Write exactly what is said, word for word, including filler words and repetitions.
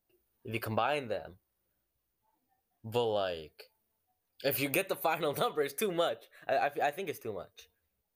if you combine them, but like, if you get the final number, it's too much. I, I, I think it's too much.